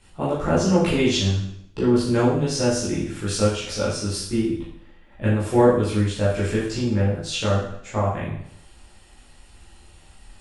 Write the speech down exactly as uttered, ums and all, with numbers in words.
On the present occasion, there was no necessity for such excessive speed, and the fort was reached after fifteen minutes sharp trotting.